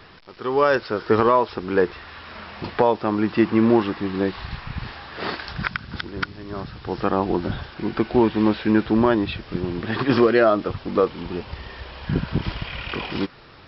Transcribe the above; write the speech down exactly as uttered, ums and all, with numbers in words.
Отрывается, отыгрался, блядь. Упал там, лететь не может, блядь. Блин, гонялся полтора года. Ну такой вот у нас сегодня туманище, блядь, без вариантов, куда тут, блядь.